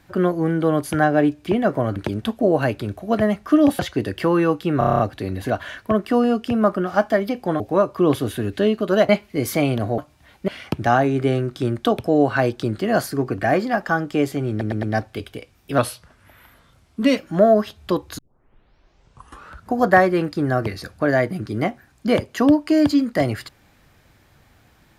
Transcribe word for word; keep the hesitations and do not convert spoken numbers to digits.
の運動のつながりっていうのはこの筋と広背筋。ここでね、クロス、詳しく言うと胸腰筋膜というんですが、この胸腰筋膜のあたりでこの子がクロスするということでね、で繊維の方、ね、大臀筋と広背筋っていうのがすごく大事な関係性になってきています。で、もう一つ。ここ大臀筋なわけですよ。これ大臀筋ね。で、長径靭帯に